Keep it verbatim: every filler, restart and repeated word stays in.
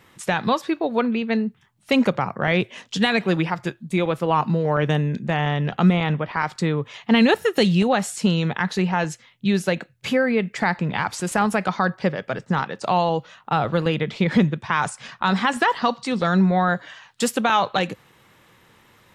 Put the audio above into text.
that most people wouldn't even think about, right? Genetically, we have to deal with a lot more than than a man would have to. And I know that the U S team actually has used like period tracking apps. This sounds like a hard pivot, but it's not. It's all uh, related here in the past. Um, has that helped you learn more just about like